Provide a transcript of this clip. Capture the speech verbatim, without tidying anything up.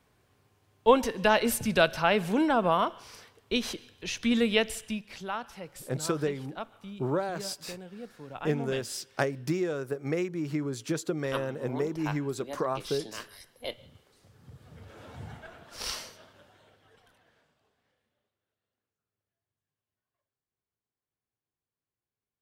Und da ist die Datei, wunderbar. Ich spiele jetzt die Klartext-Nachricht ab, die hier generiert wurde. Ein Moment. This idea that maybe he was just a man and maybe he was a prophet.